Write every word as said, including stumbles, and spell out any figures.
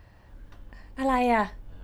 อะไรอ่ะ